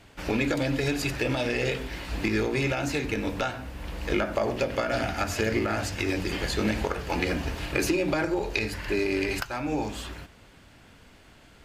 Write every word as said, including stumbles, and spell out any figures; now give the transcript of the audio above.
Únicamente es el sistema de videovigilancia el que nos da la pauta para hacer las identificaciones correspondientes. Sin embargo, este, estamos